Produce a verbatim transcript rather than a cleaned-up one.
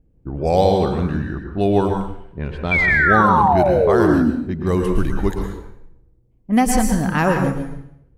your wall or under your floor, and it's nice and warm and good environment, it grows pretty quickly. And that's something that I would never